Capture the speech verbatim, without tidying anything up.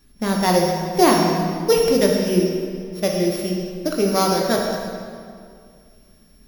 Now that is damn wicked of you, said Lucy, looking rather hurt.